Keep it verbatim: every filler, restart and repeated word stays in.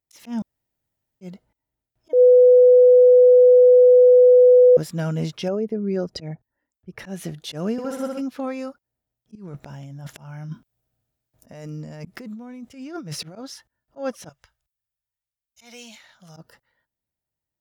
family was known as Joey the Realtor, because if Joey was looking for you, you were buying the farm. And uh, good morning to you, Miss Rose. What's up? Eddie, look,